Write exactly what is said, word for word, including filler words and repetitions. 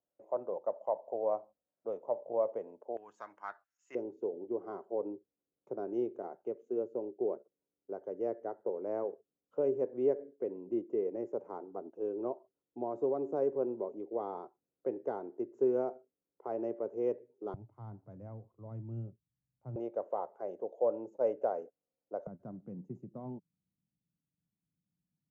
คอนโดกับครอบครัวโดยครอบครัวเป็นผู้สัมผัสเสี่ยงสูงอยู่ห้าคนขณะนี้ก็เก็บเสื้อส่งกวดแล้วก็แยกกักตัวแล้วเคยเฮ็ดเวียกเป็นดีเจในสถานบันเทิงเนาะหมอสุวรรณไสเพิ่นบอกอีกว่าเป็นการติดเชื้อภายในประเทศหลังผ่านไปแล้วร้อยมื้อทั้งนี้ก็ฝากให้ทุกคนใส่ใจและก็จำเป็นที่สิต้อง